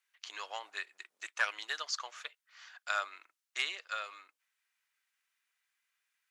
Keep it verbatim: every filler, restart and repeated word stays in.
qui nous rend dé- dé- déterminés dans ce qu'on fait. Euh, et euh,